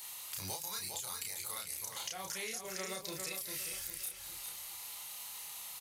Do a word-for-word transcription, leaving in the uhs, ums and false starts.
Un buon pomeriggio anche Enrico Laghetto. Ciao Chris, buongiorno a tutti.